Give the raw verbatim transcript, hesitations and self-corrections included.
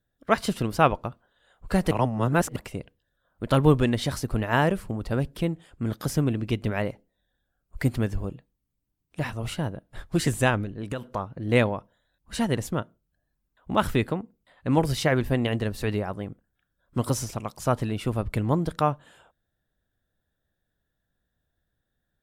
رحت شفت المسابقة وكانت رمة ماسكة كثير ويطالبون بأن الشخص يكون عارف ومتمكن من القسم اللي بيقدم عليه. وكنت مذهول. لحظة، وش هذا؟ وش الزامل، القلطة، الليوة، وش هذه الأسماء؟ وما أخفيكم المرض الشعبي الفني عندنا بالسعودية عظيم، من قصص الرقصات اللي نشوفها بكل منطقة